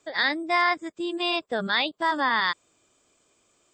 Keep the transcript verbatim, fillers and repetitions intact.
アンダーズティメートマイパワー